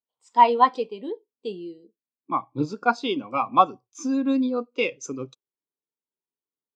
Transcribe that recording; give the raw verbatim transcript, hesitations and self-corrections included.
使い分けてるっていう。まあ難しいのが、まずツールによってその